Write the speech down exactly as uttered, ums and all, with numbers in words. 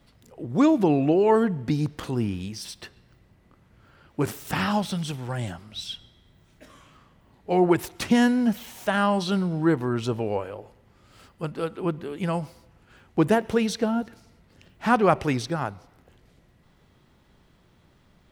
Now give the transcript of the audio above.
Will the Lord be pleased with thousands of rams or with ten thousand rivers of oil? Would, uh, would, you know, would that please God? How do I please God?